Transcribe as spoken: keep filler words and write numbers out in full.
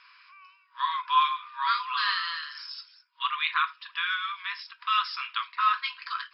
Robo Rollers. What do we have to do, Mister Person? Don't oh, I think we got a